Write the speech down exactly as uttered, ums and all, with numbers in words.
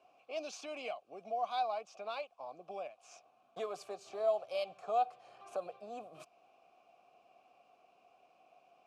In the studio with more highlights tonight on The Blitz. It was Fitzgerald and Cook. Some even